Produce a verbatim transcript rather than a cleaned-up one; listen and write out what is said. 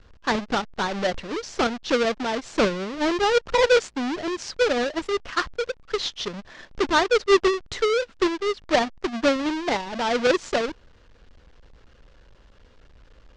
I got thy letters, Sancho of my soul, and I promise thee and swear as a Catholic Christian that I was within two fingers' breadth of going mad, I was so